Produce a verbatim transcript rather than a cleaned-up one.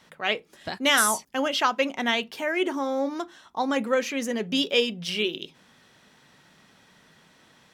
right? Facts. Now, I went shopping and I carried home all my groceries in a B A G.